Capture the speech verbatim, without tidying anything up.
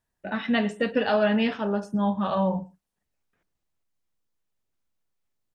فاحنا الستيب الاولانيه خلصناها اه.